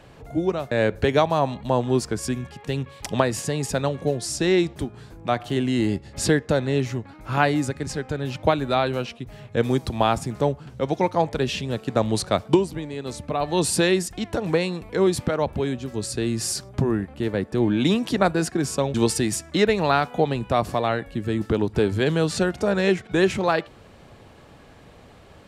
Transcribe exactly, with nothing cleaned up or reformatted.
Procura é, pegar uma, uma música assim que tem uma essência, né, um conceito daquele sertanejo raiz, aquele sertanejo de qualidade. Eu acho que é muito massa. Então eu vou colocar um trechinho aqui da música dos meninos pra vocês, e também eu espero o apoio de vocês, porque vai ter o link na descrição de vocês irem lá comentar, falar que veio pelo T V Meu Sertanejo. Deixa o like.